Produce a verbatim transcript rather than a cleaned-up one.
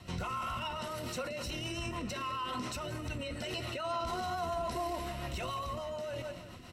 강철의 심장 천중에 내게 펴고